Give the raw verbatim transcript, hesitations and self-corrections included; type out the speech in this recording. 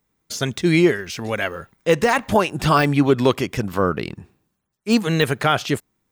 than two years or whatever. At that point in time, you would look at converting. Even if it cost you